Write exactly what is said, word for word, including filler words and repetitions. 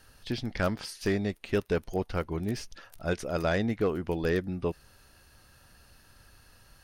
In der Kampfszene kehrt der Protagonist als alleiniger Überlebender